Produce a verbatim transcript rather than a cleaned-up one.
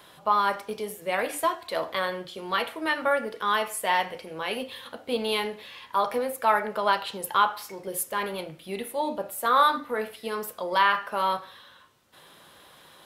but it is very subtle. And you might remember that I've said that in my opinion Alchemist Garden collection is absolutely stunning and beautiful, but some perfumes lack a